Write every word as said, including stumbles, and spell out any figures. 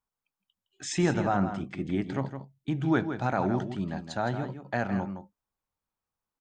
Sia davanti che dietro i due paraurti in acciaio erano